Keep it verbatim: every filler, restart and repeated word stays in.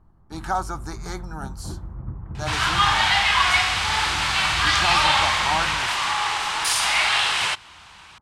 because of the ignorance that is in them, because of the hardness